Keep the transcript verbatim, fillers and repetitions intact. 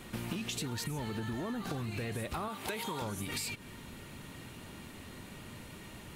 Īkšķiles novada dome un B B A tehnoloģijas.